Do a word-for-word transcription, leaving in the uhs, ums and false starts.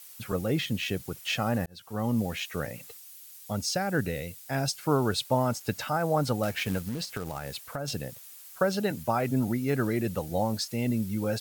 relationship with China has grown more strained. On Saturday, asked for a response to Taiwan's election of Mister Lai as president, President Biden reiterated the long-standing U S